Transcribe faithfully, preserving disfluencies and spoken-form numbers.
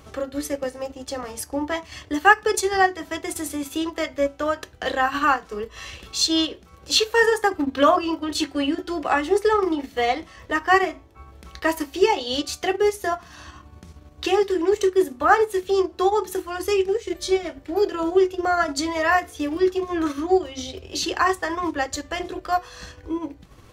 produse cosmetice mai scumpe, le fac pe celelalte fete să se simte de tot rahatul. Și, și faza asta cu blogging-ul și cu YouTube a ajuns la un nivel la care, ca să fii aici, trebuie să cheltui nu știu câți bani, să fii în top, să folosești nu știu ce pudră, ultima generație, ultimul ruj, și asta nu-mi place, pentru că